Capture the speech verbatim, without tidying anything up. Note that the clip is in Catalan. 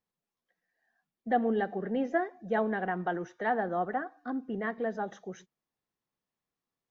Damunt la cornisa hi ha una gran balustrada d'obra amb pinacles als costats.